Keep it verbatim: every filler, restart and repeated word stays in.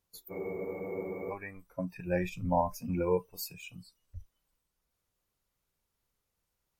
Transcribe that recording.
Loading compilation marks in lower positions.